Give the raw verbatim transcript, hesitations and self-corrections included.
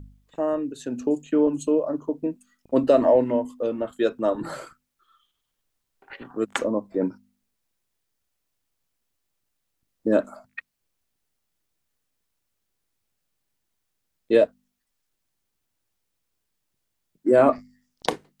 fahren, ein bisschen Tokio und so angucken und dann auch noch äh, nach Vietnam. Wird es auch noch gehen. Ja, ja, ja.